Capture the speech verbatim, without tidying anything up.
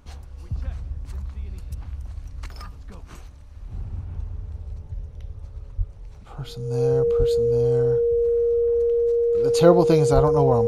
We checked. Didn't see anything. Let's go. Person there, person there. The terrible thing is I don't know where I'm